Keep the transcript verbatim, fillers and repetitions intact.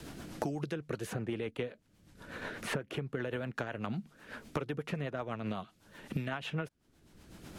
കൂടുതൽ പ്രതിസന്ധിയിലേക്ക്. സഖ്യം പിളരുവാൻ കാരണം പ്രതിപക്ഷ നേതാവാണെന്ന് നാഷണൽ